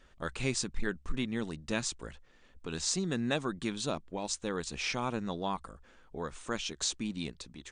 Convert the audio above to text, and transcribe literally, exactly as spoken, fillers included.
Our case appeared pretty nearly desperate, but a seaman never gives up whilst there is a shot in the locker or a fresh expedient to be tried.